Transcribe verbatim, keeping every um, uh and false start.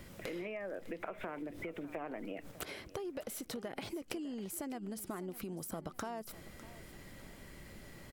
إن هي بتأثر على نفسيتهم فعلا يعني. طيب ست هدى، إحنا كل سنة بنسمع إنه في مسابقات